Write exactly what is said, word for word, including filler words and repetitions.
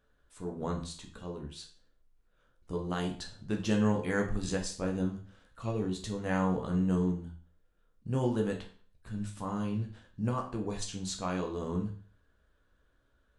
for once to colors. The light, the general air possessed by them, colors till now unknown. No limit confine, not the western sky alone.